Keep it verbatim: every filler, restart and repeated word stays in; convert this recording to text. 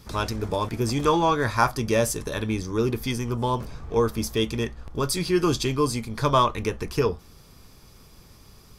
planting the bomb, because you no longer have to guess if the enemy is really defusing the bomb or if he's faking it. Once you hear those jingles, you can come out and get the kill.